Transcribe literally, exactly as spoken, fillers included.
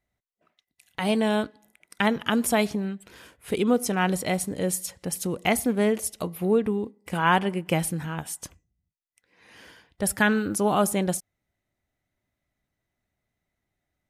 Eine, ein Anzeichen für emotionales Essen ist, dass du essen willst, obwohl du gerade gegessen hast. Das kann so aussehen, dass